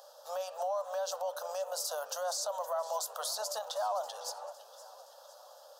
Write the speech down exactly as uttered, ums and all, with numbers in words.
made more measurable commitments to address some of our most persistent challenges.